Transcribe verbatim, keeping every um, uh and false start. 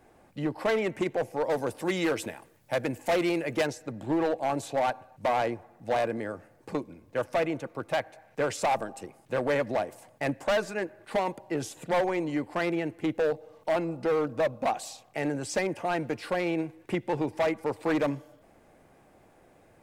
The Ukrainian people for over three years now have been fighting against the brutal onslaught by Vladimir Putin. They're fighting to protect their sovereignty, their way of life. And President Trump is throwing the Ukrainian people under the bus and at the same time betraying people who fight for freedom